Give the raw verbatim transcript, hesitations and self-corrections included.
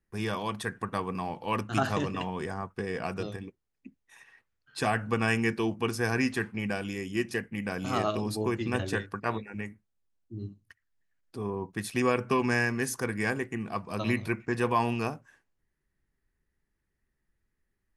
भैया और चटपटा बनाओ और तीखा बनाओ, यहाँ पे आदत है। चाट बनाएंगे तो ऊपर से हरी चटनी डालिए, ये चटनी डालिए, हाँ, तो वो उसको भी इतना डालिए। चटपटा बनाने। हम्म, तो पिछली बार तो मैं मिस कर गया, लेकिन अब अगली हाँ, ट्रिप पे जब आऊंगा